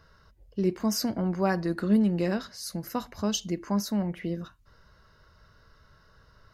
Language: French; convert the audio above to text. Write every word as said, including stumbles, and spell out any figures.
Les poinçons en bois de Grüninger sont fort proches des poinçons en cuivre.